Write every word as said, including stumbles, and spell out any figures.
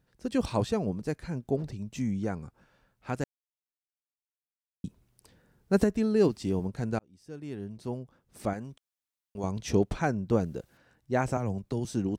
这就好像我们在看宫廷剧一样啊。他在那在第六节，我们看到以色列人中凡王求判断的，押沙龙都是如